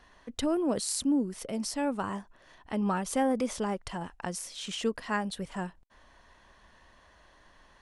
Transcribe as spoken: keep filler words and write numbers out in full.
Her tone was smooth and servile, and Marcella disliked her as she shook hands with her.